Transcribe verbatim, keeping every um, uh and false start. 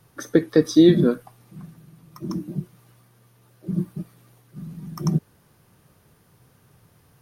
expectative